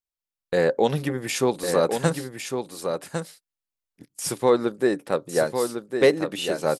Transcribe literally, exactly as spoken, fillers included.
Eee, onun gibi bir şey oldu Eee, zaten. onun gibi bir şey oldu zaten. Spoiler değil tabii yani. Spoiler değil belli bir tabii şey yani. zaten.